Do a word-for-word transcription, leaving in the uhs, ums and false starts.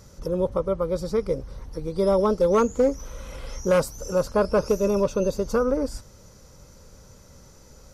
Tenemos papel para que se sequen. El que quiera guante, guante. Las, las cartas que tenemos son desechables.